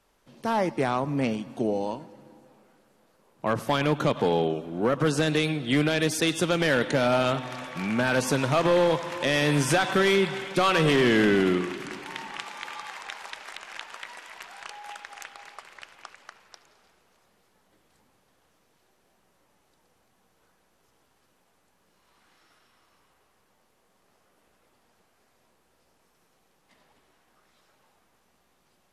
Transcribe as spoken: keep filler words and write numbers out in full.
代表美国。Our final couple, representing United States of America, Madison Hubble and Zachary Donahue.